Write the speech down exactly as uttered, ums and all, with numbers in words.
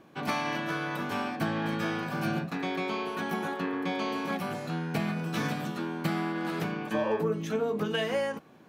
Forward trouble and